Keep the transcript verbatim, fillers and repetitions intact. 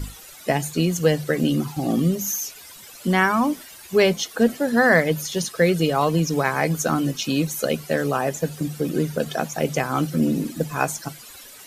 besties with Brittany Mahomes now, which good for her. It's just crazy. All these wags on the Chiefs, like their lives have completely flipped upside down from the past